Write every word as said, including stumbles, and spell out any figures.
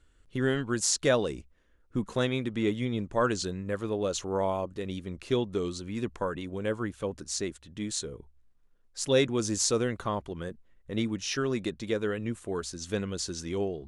He remembered Skelly, who, claiming to be a Union partisan, nevertheless robbed and even killed those of either party whenever he felt it safe to do so. Slade was his Southern complement, and he would surely get together a new force as venomous as the old.